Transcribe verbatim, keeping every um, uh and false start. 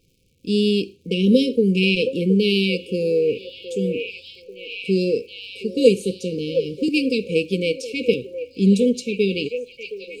이 남아공에 옛날 그 좀 그 그거 있었잖아. 흑인과 백인의 차별, 인종차별이